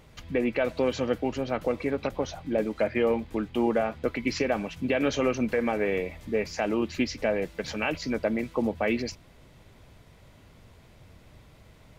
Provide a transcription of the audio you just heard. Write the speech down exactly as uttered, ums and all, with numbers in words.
dedicar todos esos recursos a cualquier otra cosa, la educación, cultura, lo que quisiéramos. Ya no solo es un tema de, de salud física de personal, sino también como país.